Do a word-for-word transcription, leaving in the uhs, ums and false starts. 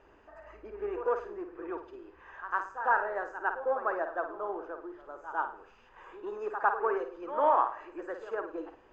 и перекошенные брюки, а старая знакомая давно уже вышла замуж. И ни в какое кино, и зачем ей